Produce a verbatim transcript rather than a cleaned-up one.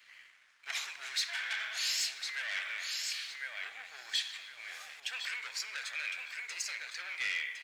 보고 싶은 꿈의 와인을 꿈의 와인을 보고 싶은 꿈의 와인. 저는 그런 게 없습니다. 저는 저는 그런 게 있어요. 못해본 게